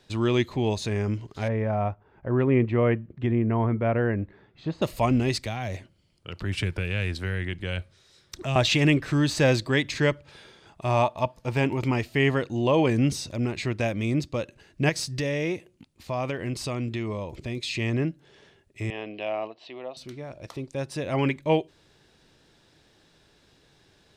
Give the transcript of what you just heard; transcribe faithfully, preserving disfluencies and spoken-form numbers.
It's really cool, Sam. I uh, I really enjoyed getting to know him better, and he's just a fun, nice guy. I appreciate that. Yeah, he's a very good guy. Uh, Shannon Cruz says, great trip uh, up event with my favorite Lowens. I'm not sure what that means, but next day, father and son duo. Thanks, Shannon. And uh, let's see what else we got. I think that's it. I want to. Oh.